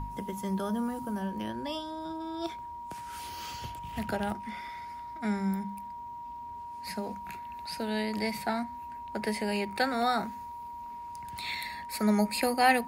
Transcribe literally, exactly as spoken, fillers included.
で別にどうでもよくなるんだよね。だからうんそうそれでさ、私が言ったのはその目標がある